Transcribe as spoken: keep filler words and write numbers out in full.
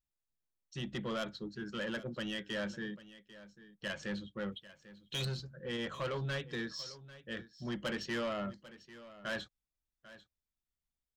Sí, tipo Dark Souls, es la, es la compañía que hace, que hace esos juegos. Entonces, eh, Hollow Knight es, es muy parecido a, a eso.